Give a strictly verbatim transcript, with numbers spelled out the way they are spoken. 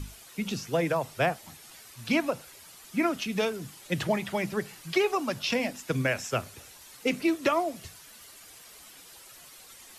He just laid off that one. Give a, you know what you do in twenty twenty-three? Give them a chance to mess up. If you don't,